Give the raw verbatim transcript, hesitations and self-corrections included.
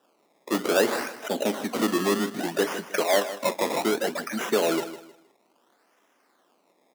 Les graisses sont constituées de molécules d'acides gras incorporées à du glycérol.